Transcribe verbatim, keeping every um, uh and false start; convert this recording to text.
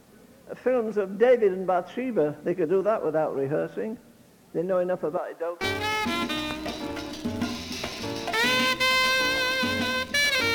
Films of David and Bathsheba, they could do that without rehearsing. They know enough about adultery.